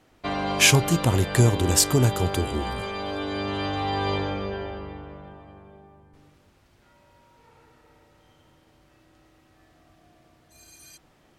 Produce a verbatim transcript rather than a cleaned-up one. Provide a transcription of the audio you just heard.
chanté par les chœurs de la Schola Cantorum.